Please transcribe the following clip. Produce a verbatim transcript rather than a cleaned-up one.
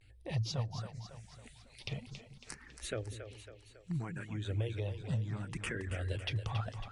and so on. Okay. So, why not use omega, and you don't have to carry around that two pi?